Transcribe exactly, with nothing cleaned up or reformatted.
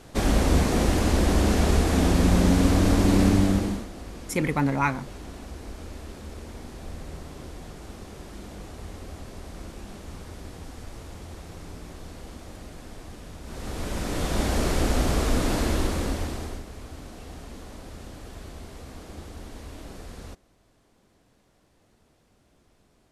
Siempre y cuando lo haga.